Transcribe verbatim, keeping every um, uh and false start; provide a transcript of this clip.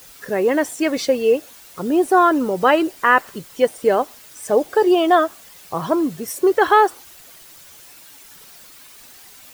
क्रयणस्य विषये Amazon mobile app इत्यस्य सौकर्येण अहं विस्मितः अस्मि।